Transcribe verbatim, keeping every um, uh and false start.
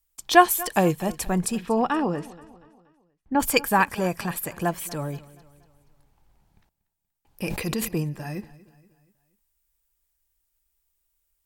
Just over twenty-four hours. Not exactly a classic love story. It could have been, though.